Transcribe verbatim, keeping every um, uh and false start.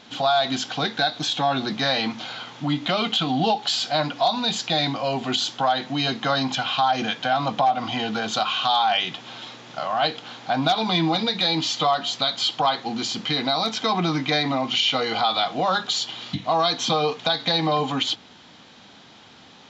flag is clicked at the start of the game, we go to looks, and on this game over sprite, we are going to hide it. Down the bottom here, there's a hide. All right, and that'll mean when the game starts, that sprite will disappear. Now let's go over to the game and I'll just show you how that works. All right, so that game over